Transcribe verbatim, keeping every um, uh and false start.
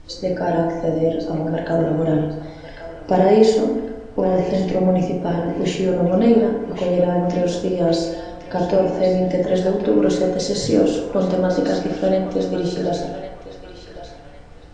de cara a acceder ao mercado laboral. Para iso, o Centro Municipal Uxío Nogueira acollerá entre os días catorce e vinte e tres de outubro sete sesións con temáticas diferentes dirixidas a